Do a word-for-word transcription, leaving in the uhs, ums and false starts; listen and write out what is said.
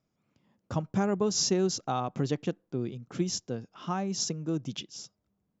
comparable sales are projected to increase the high single digits